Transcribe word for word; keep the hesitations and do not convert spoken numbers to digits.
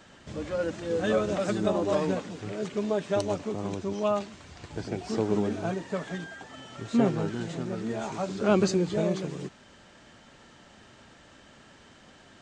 ايوه الحمد لله. انتم ما شاء الله كلكم ثواب. بس نتصور ولا اهل التوحيد. ما ما بس نتصور.